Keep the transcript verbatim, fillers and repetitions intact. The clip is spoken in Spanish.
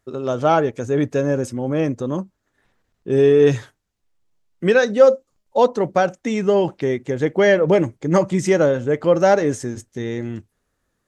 la rabia que debí tener ese momento, ¿no? Eh, Mira, yo otro partido que, que recuerdo, bueno, que no quisiera recordar es este.